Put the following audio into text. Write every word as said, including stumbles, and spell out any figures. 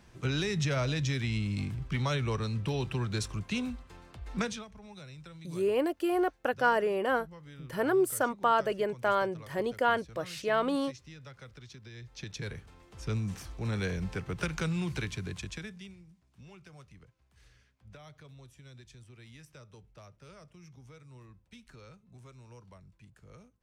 legea alegerii primarilor în două tururi de scrutin merge la promulgare, intră în vigoare. येन केन प्रकारेण धनं सम्पादयन्तान् धनिकान् पश्यामि. Se știe dacă ar trece de C C R. Sunt unele interpretări că nu trece de C C R din multe motive. Dacă moțiunea de cenzură este adoptată, atunci guvernul pică, guvernul Orban pică,